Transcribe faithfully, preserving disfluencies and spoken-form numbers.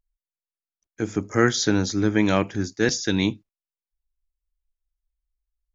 If a person is living out his destiny